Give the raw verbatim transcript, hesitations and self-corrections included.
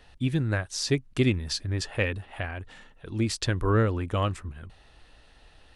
Even that sick giddiness in his head had, at least temporarily, gone from him.